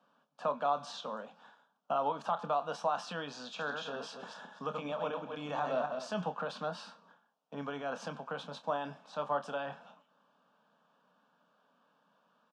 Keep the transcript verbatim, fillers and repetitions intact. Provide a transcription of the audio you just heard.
tell God's story. Uh, what we've talked about this last series as a church is looking at what it would be to have a, a simple Christmas. Anybody got a simple Christmas plan so far today?